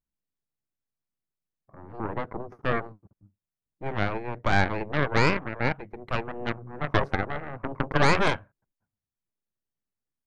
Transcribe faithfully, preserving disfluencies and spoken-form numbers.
Ờ, nhưng mà nó cũng thơm. Với lại trà thì nó là lá, mà lá thì trên cây năm năm nó khỏi xả, nó không không có lá ha.